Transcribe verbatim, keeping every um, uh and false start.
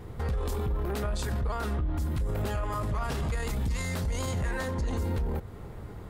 When I should gone, you're my body, yeah, you give me energy.